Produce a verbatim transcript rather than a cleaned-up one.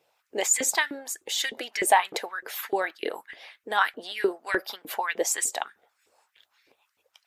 The systems should be designed to work for you, not you working for the system.